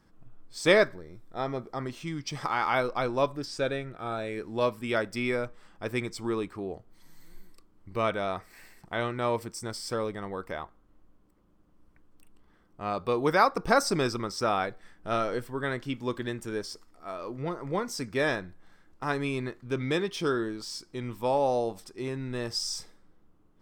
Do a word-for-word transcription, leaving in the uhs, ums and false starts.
Sadly, I'm a I'm a huge I, I I love the setting. I love the idea. I think it's really cool. But uh, I don't know if it's necessarily going to work out. Uh, but without the pessimism aside, uh, if we're going to keep looking into this, uh, one, once again, I mean, the miniatures involved in this